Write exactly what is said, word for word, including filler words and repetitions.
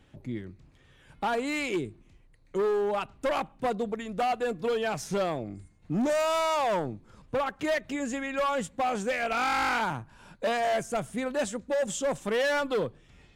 Aqui. Aí, o, a tropa do blindado entrou em ação. Não! Pra que quinze milhões para zerar essa fila? Deixa o povo sofrendo.